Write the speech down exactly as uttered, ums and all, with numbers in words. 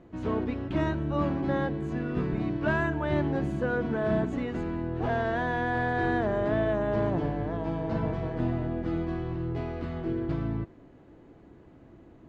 So be careful not to be blind when the sun rises high.